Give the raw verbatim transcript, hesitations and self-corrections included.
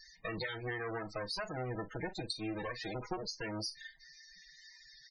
And down here in oh one five seven, we have a predictive key that actually includes things